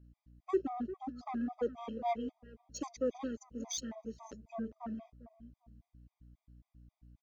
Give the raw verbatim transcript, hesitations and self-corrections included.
بدانید خانم دلبری چطوری از فروشنده سود میکنه.